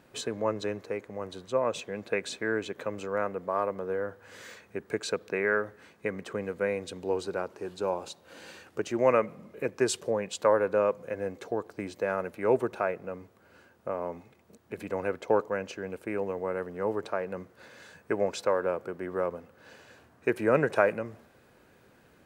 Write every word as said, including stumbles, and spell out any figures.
Obviously one's intake and one's exhaust. Your intake's here as it comes around the bottom of there. It picks up the air in between the vanes and blows it out the exhaust. But you want to, at this point, start it up and then torque these down. If you over tighten them, um, if you don't have a torque wrench, you're in the field or whatever, and you over tighten them, it won't start up, it'll be rubbing. If you under tighten them,